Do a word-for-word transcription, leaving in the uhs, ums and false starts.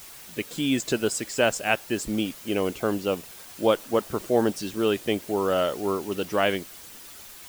the keys to the success at this meet, you know, in terms of what, what performances really think were, uh, were, were the driving